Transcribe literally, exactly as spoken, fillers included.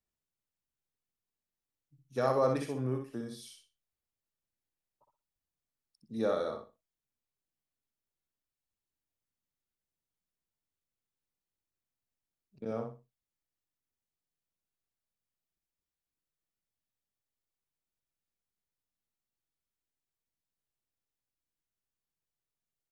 Ja, aber nicht unmöglich. Ja, ja. Ja.